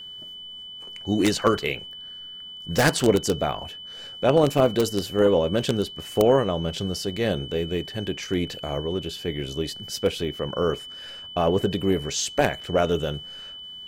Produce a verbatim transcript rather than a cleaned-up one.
who is hurting. That's what it's about. Babylon five does this very well. I've mentioned this before, and I'll mention this again. They they tend to treat uh, religious figures, at least especially from Earth, uh, with a degree of respect rather than